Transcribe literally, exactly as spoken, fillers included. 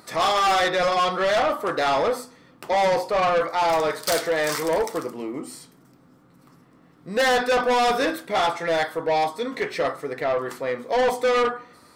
Ty Dellandrea for Dallas. All-Star of Alex Pietrangelo for the Blues. Net deposits, Pastrnak for Boston. Tkachuk for the Calgary Flames. All-Star.